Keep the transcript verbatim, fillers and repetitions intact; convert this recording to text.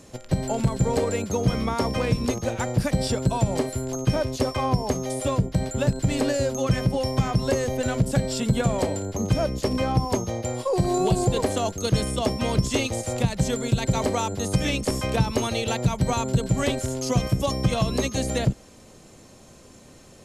On my road ain't going my way, nigga, I cut you off. I cut you off. So let me live, or that four five live, and I'm touching y'all. I'm touching y'all. What's the talk of the sophomore jinx? Got jury like I robbed the Sphinx. Got money like I robbed the Brinks. Truck, fuck y'all niggas that